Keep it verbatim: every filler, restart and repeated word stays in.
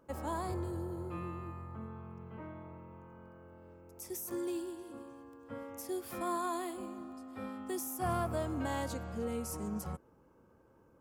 If I knew to sleep, to find this other magic place in time.